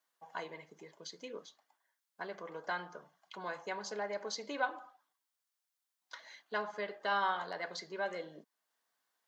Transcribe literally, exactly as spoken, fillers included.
hay beneficios positivos, ¿vale? Por lo tanto, como decíamos en la diapositiva, la oferta, la diapositiva del